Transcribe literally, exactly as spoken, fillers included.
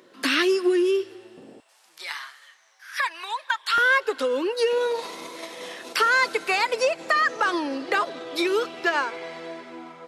Thái úy. Dạ, Khanh muốn ta tha cho thượng dương, tha cho kẻ đã giết ta bằng độc dược à.